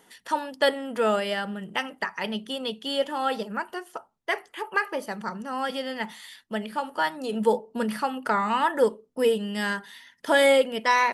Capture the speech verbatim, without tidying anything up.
thông tin rồi, ờ, mình đăng tải này kia, này kia thôi, giải mắc thắc ph thắc thắc mắc về sản phẩm thôi. Cho nên là mình không có nhiệm vụ mình không có được quyền, ờ, thuê người ta